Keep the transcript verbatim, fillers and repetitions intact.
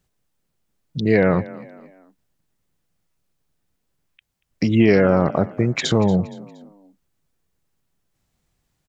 Yeah, yeah, I think so.